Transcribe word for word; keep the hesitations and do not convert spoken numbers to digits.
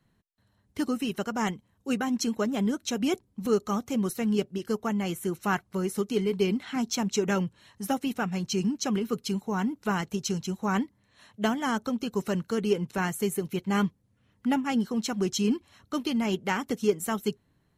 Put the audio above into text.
Thưa quý vị và các bạn, Ủy ban Chứng khoán Nhà nước cho biết vừa có thêm một doanh nghiệp bị cơ quan này xử phạt với số tiền lên đến hai trăm triệu đồng do vi phạm hành chính trong lĩnh vực chứng khoán và thị trường chứng khoán. Đó là Công ty Cổ phần Cơ điện và Xây dựng Việt Nam. Năm hai nghìn không trăm mười chín, công ty này đã thực hiện giao dịch